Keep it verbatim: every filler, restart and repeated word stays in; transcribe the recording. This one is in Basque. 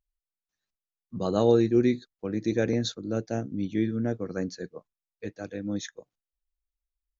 Badago dirurik politikarien soldata milioidunak ordaintzeko, eta lemoizko.